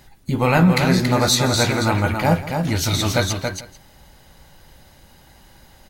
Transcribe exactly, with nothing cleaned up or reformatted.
I volem que les innovacions arriben al mercat i els resultats